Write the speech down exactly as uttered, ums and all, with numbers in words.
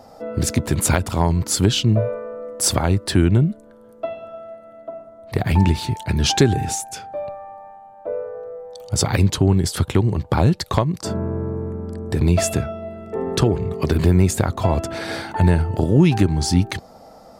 Und es gibt den Zeitraum zwischen zwei Tönen, der eigentlich eine Stille ist. Also ein Ton ist verklungen und bald kommt der nächste Ton oder der nächste Akkord. Eine ruhige Musik,